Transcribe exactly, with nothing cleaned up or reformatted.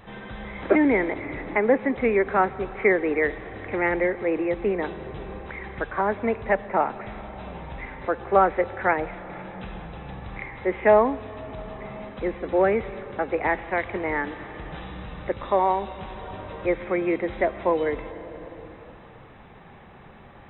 Tune in and listen to your cosmic cheerleader, Commander Lady Athena, for Cosmic Pep Talks for Closet Christ. The show is the voice of the Ashtar Command. The call is for you to step forward.